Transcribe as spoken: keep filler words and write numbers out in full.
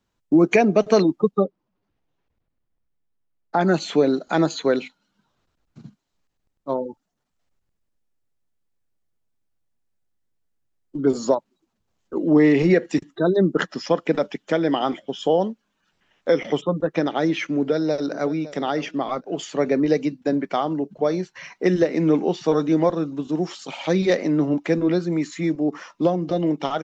وكان بطل القصه انا سويل انا سويل. اه بالظبط. وهي بتتكلم باختصار كده، بتتكلم عن حصان. الحصان ده كان عايش مدلل قوي، كان عايش مع أسرة جميلة جدا بتعامله كويس، إلا إن الأسرة دي مرت بظروف صحية إنهم كانوا لازم يسيبوا لندن. وأنت عارف